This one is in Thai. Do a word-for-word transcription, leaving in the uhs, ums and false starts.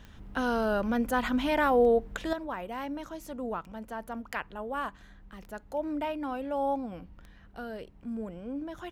เอ่อ มันจะทำให้เราเคลื่อนไหวได้ไม่ค่อยสะดวก มันจะจำกัดเราว่า อาจจะก้มได้น้อยลง เอ่อ หมุนไม่ค่อย